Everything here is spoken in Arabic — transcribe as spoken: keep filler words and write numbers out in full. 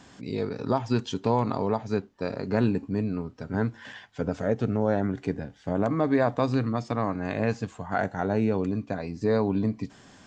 ي- لحظة شيطان أو لحظة جلت منه، تمام، فدفعته إن هو يعمل كده. فلما بيعتذر مثلا، أنا آسف وحقك عليا واللي أنت عايزاه واللي أنت